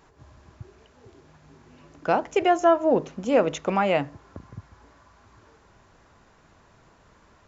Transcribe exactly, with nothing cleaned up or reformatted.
как тебя зовут девочка моя